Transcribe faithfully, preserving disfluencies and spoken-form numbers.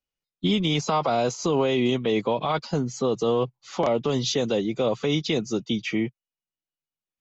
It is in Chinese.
伊丽莎白是位于美国阿肯色州富尔顿县的一个非建制地区。